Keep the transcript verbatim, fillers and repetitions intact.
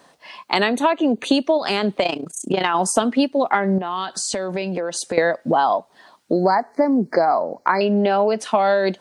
And I'm talking people and things. You know, some people are not serving your spirit well. Let them go. I know it's hard